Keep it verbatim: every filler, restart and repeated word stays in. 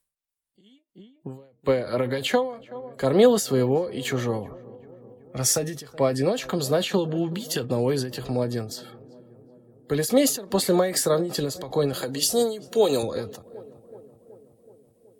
В П. Рогачева кормила своего и чужого. Рассадить их по одиночкам значило бы убить одного из этих младенцев. Полицмейстер после моих сравнительно спокойных объяснений понял это.